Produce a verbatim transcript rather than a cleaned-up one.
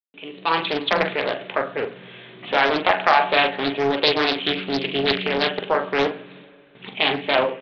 can sponsor and start a Fearless support group. So I went that process, went through what they want to teach me to be with Fearless support group. And so